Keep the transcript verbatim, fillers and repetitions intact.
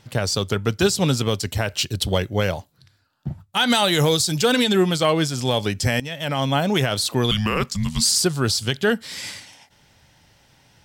cast out there, but this one is about to catch its white whale. I'm Al, your host, and joining me in the room as always is lovely Tanya, and online we have Squirrely Matt and the vociferous Victor.